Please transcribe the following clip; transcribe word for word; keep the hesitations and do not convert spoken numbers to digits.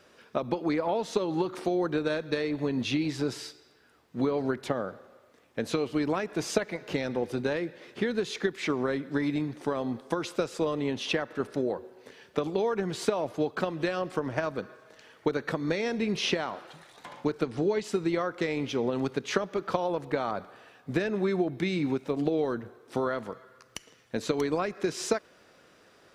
Uh, but we also look forward to that day when Jesus will return. And so as we light the second candle today, hear the scripture reading from First Thessalonians chapter four. The Lord himself will come down from heaven with a commanding shout, with the voice of the archangel, and with the trumpet call of God. Then we will be with the Lord forever. And so we light this second